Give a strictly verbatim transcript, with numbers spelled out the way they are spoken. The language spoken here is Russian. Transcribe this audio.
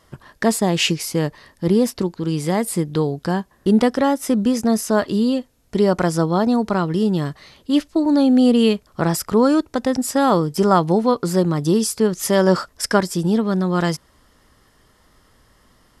касающихся реструктуризации долга, интеграции бизнеса и преобразования управления и в полной мере раскроют потенциал делового взаимодействия в целях скоординированного развития.